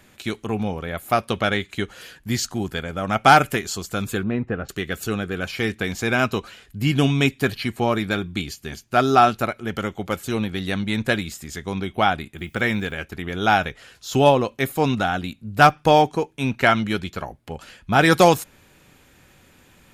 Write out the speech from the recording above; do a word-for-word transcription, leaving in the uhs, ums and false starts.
rumore, ha fatto parecchio discutere. Da una parte sostanzialmente la spiegazione della scelta in Senato di non metterci fuori dal business, dall'altra le preoccupazioni degli ambientalisti secondo i quali riprendere a trivellare suolo e fondali dà poco in cambio di troppo. Mario Tozzi.